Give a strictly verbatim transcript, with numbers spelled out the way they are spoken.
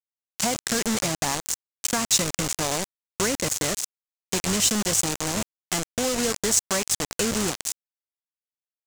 head curtain airbags, traction control, brake assist, ignition disabling, and four-wheel disc brakes with A B S.